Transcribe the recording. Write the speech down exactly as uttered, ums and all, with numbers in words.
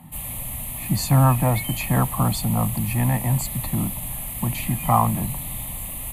She served as the chairperson of the Jinnah Institute, which she founded.